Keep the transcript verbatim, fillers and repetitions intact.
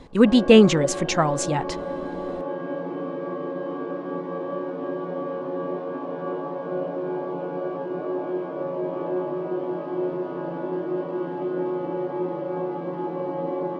It would be dangerous for Charles yet.